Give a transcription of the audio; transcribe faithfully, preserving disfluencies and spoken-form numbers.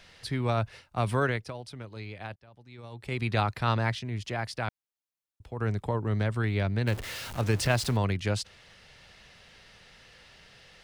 to uh, a verdict ultimately at W O K B dot com. Action News Jax dot com. Reporter in the courtroom every uh, minute of the testimony. Just